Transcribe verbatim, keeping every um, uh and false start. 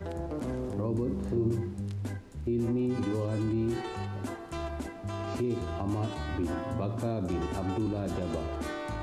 Robertson, Hilmi Johandi, Sheikh Ahmad bin Bakar bin Abdullah Jabbar.